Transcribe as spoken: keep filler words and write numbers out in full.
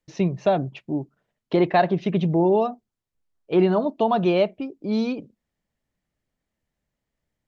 Sim, sabe? Tipo, aquele cara que fica de boa, ele não toma gap e